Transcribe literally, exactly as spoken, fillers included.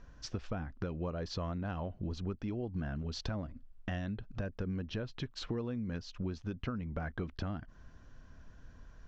It's the fact that what I saw now was what the old man was telling, and that the majestic swirling mist was the turning back of time.